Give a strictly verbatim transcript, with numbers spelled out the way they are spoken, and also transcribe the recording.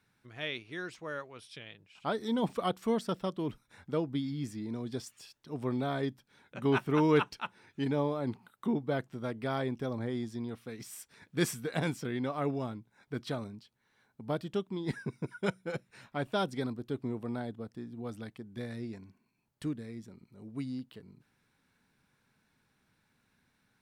Hey, here's where it was changed. I, you know, at first I thought, well, that would be easy, you know, just overnight, go through it, you know, and go back to that guy and tell him, hey, he's in your face. This is the answer, you know, I won the challenge. But it took me, I thought it's going to take me overnight, but it was like a day and two days and a week. And